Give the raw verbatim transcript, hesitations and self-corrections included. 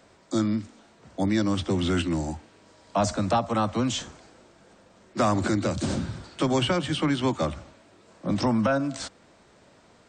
în o mie nouă sute optzeci și nouă. Ați cântat până atunci? Da, am cântat. Toboșar și solist vocal. Într-un band